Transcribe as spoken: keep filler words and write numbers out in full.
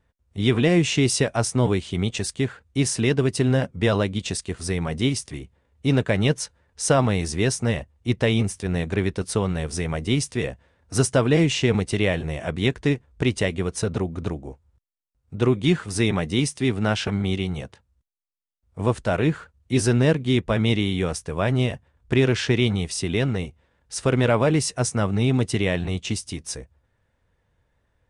являющиеся основой химических и, следовательно, биологических взаимодействий, и, наконец, самое известное и таинственное гравитационное взаимодействие, заставляющее материальные объекты притягиваться друг к другу. Других взаимодействий в нашем мире нет. Во-вторых, из энергии по мере ее остывания при расширении Вселенной сформировались основные материальные частицы.